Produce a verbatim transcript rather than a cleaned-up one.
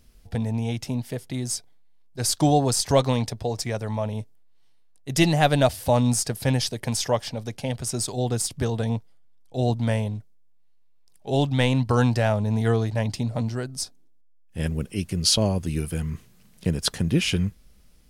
opened in the eighteen fifties. The school was struggling to pull together money. It didn't have enough funds to finish the construction of the campus's oldest building, Old Main. Old Main burned down in the early nineteen hundreds. And when Aiken saw the U of M in its condition,